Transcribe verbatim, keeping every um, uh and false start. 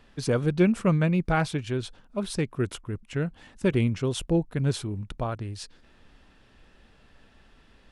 It is evident from many passages of sacred scripture that angels spoke in assumed bodies.